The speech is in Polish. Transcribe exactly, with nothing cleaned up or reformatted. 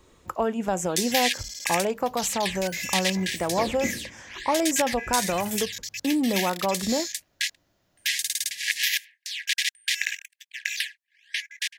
oliwa z oliwek, olej kokosowy, olej migdałowy, olej z awokado lub inny łagodny,